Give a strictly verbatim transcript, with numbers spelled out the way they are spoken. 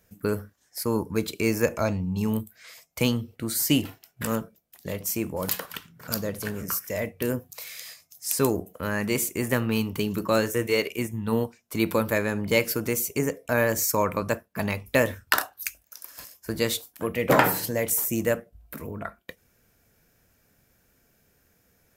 so which is a new thing to see. Uh, let's see what other thing is that. Uh, so uh, this is the main thing, because there is no three point five millimeter jack, so this is a sort of the connector. So just put it off. Let's see the product.